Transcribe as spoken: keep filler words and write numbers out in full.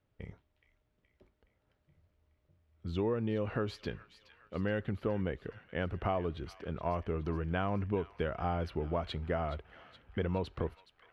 Zora Neale Hurston, American filmmaker, anthropologist, and author of the renowned book Their Eyes Were Watching God, made a most profound